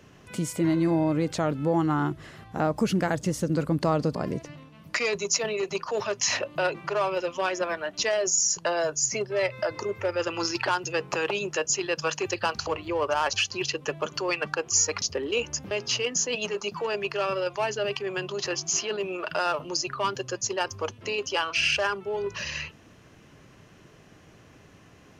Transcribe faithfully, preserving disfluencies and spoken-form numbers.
Artistin e njohur Richard Bona, uh, kush nga artistët ndërkombëtar do t'alit? Ky edicioni dedikohet uh, grave dhe vajzave në jazz, uh, si dhe uh, grupeve dhe muzikantëve të rinj, të cilët vërtet e kanë të forjo dhe aq vështirë që të depërtojnë në këtë sektor të lehtë. Me qenë se i dedikohemi grave dhe vajzave, kemi menduar që të cilësim uh, muzikante të cilat vërtet janë shembull